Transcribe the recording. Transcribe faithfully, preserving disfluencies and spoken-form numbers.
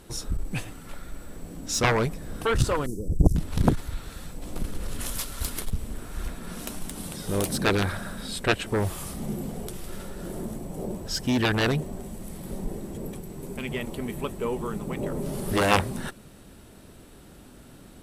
Sewing. First sewing day. So it's got a stretchable skeeter netting. And again, can be flipped over in the winter. Yeah.